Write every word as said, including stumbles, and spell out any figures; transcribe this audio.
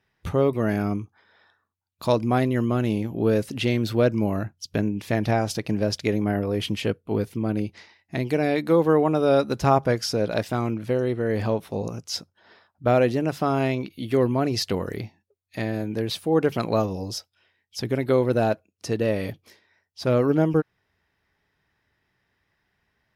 program called Mind Your Money with James Wedmore. It's been fantastic investigating my relationship with money. And I'm going to go over one of the, the topics that I found very, very helpful. It's about identifying your money story. And there's four different levels. So I'm going to go over that today. So remember,